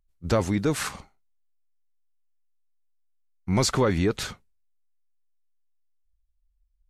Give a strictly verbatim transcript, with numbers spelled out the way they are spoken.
Давыдов, Москвовед,